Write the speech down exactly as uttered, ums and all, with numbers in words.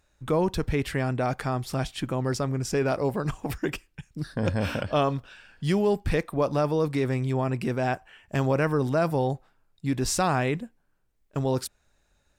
go to patreon.com slash two gomers. I'm going to say that over and over again. um, you will pick what level of giving you want to give at, and whatever level you decide, and we'll explain